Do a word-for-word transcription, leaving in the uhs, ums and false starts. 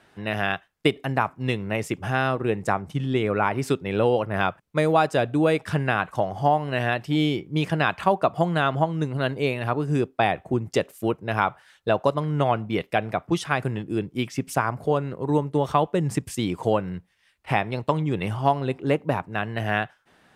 นะฮะติดอันดับหนึ่งในสิบห้าเรือนจำที่เลวร้ายที่สุดในโลกนะครับไม่ว่าจะด้วยขนาดของห้องนะฮะที่มีขนาดเท่ากับห้องน้ำห้องหนึ่งเท่านั้นเองนะครับก็คือแปดคูณเจ็ดฟุตนะครับแล้วก็ต้องนอนเบียดกันกับผู้ชายคนอื่นๆอีกสิบสามคนรวมตัวเขาเป็นสิบสี่คนแถมยังต้องอยู่ในห้องเล็กๆแบบนั้นนะฮะ